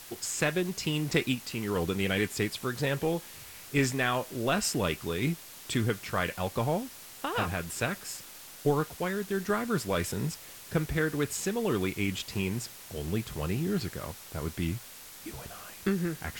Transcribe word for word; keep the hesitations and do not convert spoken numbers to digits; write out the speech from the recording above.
seventeen to eighteen year old in the United States, for example, is now less likely to have tried alcohol, oh. have had sex, or acquired their driver's license compared with similarly aged teens only twenty years ago. That would be you and I. Mm-hmm. Actually.